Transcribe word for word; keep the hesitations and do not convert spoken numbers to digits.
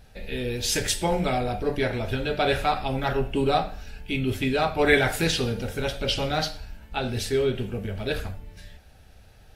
eh, se exponga a la propia relación de pareja a una ruptura inducida por el acceso de terceras personas al deseo de tu propia pareja.